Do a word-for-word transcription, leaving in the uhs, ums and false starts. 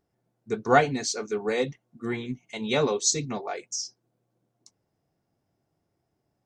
the brightness of the red, green, and yellow signal lights.